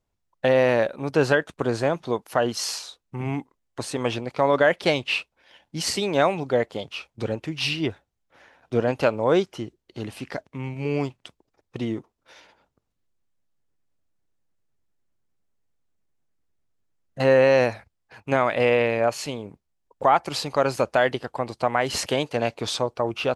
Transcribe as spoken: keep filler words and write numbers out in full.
É, no deserto, por exemplo, faz. hum, Você imagina que é um lugar quente. E sim, é um lugar quente durante o dia. Durante a noite, ele fica muito frio. É. Não, é assim, quatro, cinco horas da tarde, que é quando tá mais quente, né? Que o sol tá o dia